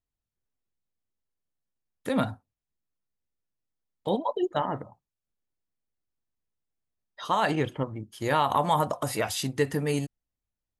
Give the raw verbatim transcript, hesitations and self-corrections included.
Değil mi? Olmalıydı abi. Hayır tabii ki ya ama hadi- ya şiddete meyilli